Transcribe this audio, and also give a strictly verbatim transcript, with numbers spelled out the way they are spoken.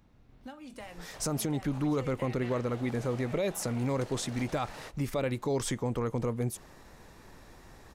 Sanzioni più dure per quanto riguarda la guida in stato di ebbrezza, minore possibilità di fare ricorsi contro le contravvenzioni